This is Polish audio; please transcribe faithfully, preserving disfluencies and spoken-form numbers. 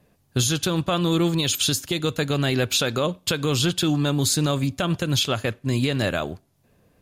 Życzę panu również wszystkiego tego najlepszego, czego życzył memu synowi tamten szlachetny jenerał.